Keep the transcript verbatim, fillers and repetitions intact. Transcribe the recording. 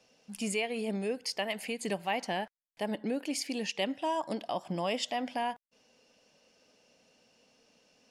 die Serie hier mögt, dann empfehlt sie doch weiter, damit möglichst viele Stempler und auch Neustempler